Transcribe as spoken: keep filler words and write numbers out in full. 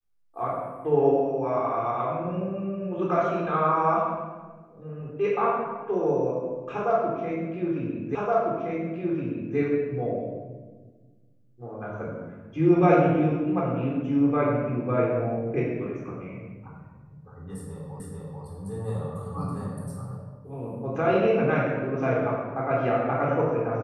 あとは、うーん、難しいな。うん、で、あと、科学研究費に、科学研究費に全、もう、もうなんですかね、じゅうばい、にじゅう、今のじゅうばい、にじゅうばいのベッドですかね。倍ですね。もうですね。もう全然ね、金もらってないみたいですからね。うん、もう財源がないんですよ、うるさい赤、赤字や、赤字国債出す